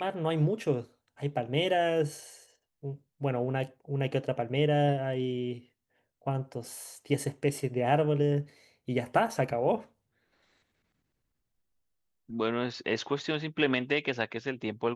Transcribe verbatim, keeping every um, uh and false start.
mar no hay mucho. Hay palmeras, u- bueno, una, una que otra palmera, hay ¿cuántos? Diez especies de árboles y ya está, se acabó. Bueno, es, es cuestión simplemente de que saques el tiempo